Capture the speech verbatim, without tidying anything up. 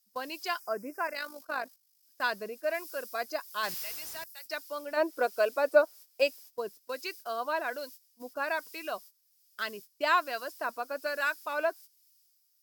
कंपनीच्या अधिकाऱ्यांमुखार सादरीकरण करपाच्या आदल्या दिसा ताच्या पंगडान प्रकल्पाचो एक पचपचीत अहवाल हाडून मुखार आपटिलो आनी त्या वेवस्थापकाचो राग पावलो